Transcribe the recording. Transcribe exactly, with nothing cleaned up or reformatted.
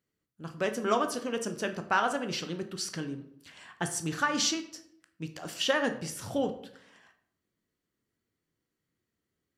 אנחנו בעצם לא מצליחים לצמצם את הפער הזה ונשארים מתוסכלים. הצמיחה אישית מתאפשרת בזכות